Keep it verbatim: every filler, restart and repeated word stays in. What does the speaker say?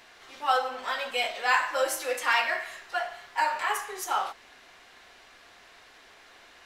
You probably wouldn't want to get that close to a tiger, but um, ask yourself,